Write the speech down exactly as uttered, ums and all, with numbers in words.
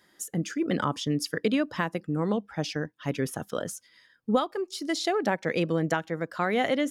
and treatment options for idiopathic normal pressure hydrocephalus. Welcome to the show, Doctor Abel and Doctor Vakharia. It is